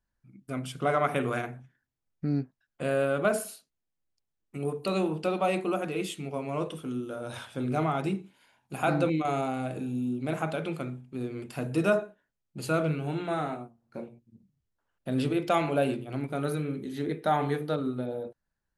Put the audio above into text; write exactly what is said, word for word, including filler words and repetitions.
جم- شكلها جامعة حلوة يعني. امم. آه بس. وابتدوا ابتدوا بقى ايه، كل واحد يعيش مغامراته في ال- في الجامعة دي، لحد امم. ما المنحة بتاعتهم كانت متهددة، بسبب ان هم كانوا كان الجي بي اي بتاعهم قليل. يعني هم كانوا لازم الجي بي اي بتاعهم يفضل